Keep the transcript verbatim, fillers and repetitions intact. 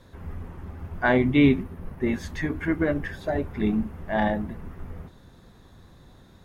I did this to prevent cycling and